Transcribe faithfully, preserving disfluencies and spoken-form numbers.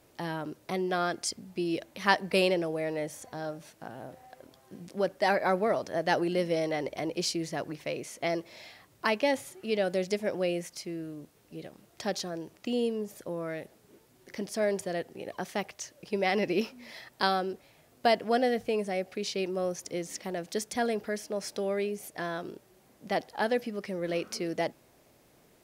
um, and not be ha gain an awareness of uh, what our, our world uh, that we live in and, and issues that we face. And I guess, you know, there's different ways to, you know, touch on themes or concerns that, you know, affect humanity. Um, but one of the things I appreciate most is kind of just telling personal stories um, that other people can relate to, that